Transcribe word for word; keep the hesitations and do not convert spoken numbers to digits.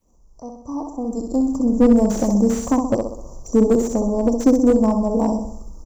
Apart from the inconvenience and discomfort, he lives a relatively normal life.